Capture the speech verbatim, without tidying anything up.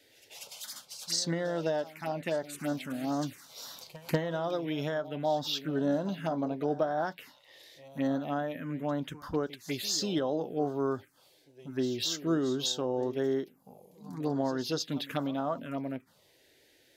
smear that contact cement around. Okay, now that we have them all screwed in, I'm going to go back and I am going to put a seal over the screws so they are a little more resistant to coming out, and I'm going to